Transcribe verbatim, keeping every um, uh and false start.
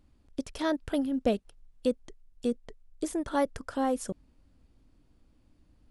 It can't bring him back. It, it isn't right to cry so.